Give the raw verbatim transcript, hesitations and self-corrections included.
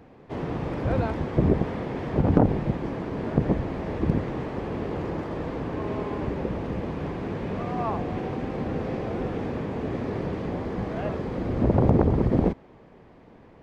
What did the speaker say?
Voilà.